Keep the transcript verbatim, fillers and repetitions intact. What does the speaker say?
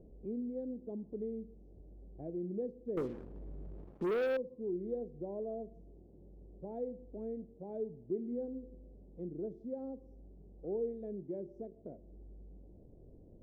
Indian companies have invested close to U S dollars five point five billion in Russia's oil and gas sector.